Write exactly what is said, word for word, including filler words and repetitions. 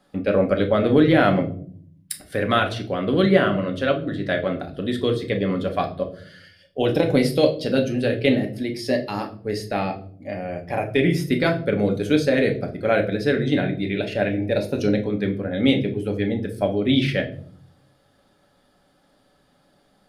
interromperle quando vogliamo, fermarci quando vogliamo, non c'è la pubblicità e quant'altro, discorsi che abbiamo già fatto. Oltre a questo c'è da aggiungere che Netflix ha questa eh, caratteristica per molte sue serie, in particolare per le serie originali, di rilasciare l'intera stagione contemporaneamente. Questo ovviamente favorisce